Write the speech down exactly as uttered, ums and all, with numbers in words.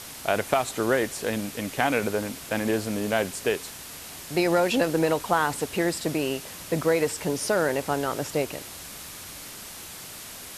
at a faster rate in, in Canada than, than it is in the United States. The erosion of the middle class appears to be the greatest concern, if I'm not mistaken.